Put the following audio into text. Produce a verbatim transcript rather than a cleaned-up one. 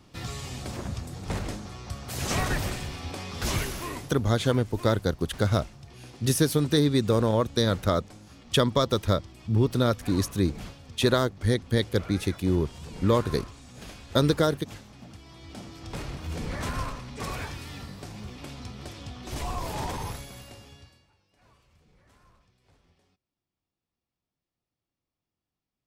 भाषा में पुकार कर कुछ कहा, जिसे सुनते ही भी दोनों औरतें अर्थात चंपा तथा भूतनाथ की स्त्री चिराग फेंक फेंक कर पीछे की ओर लौट गई। अंधकार के